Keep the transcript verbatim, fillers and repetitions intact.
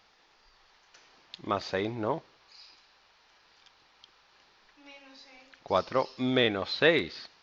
Más seis, ¿no? Menos seis. cuatro menos seis.